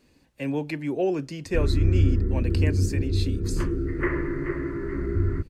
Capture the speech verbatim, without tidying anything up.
and we'll give you all the details you need on the Kansas City Chiefs.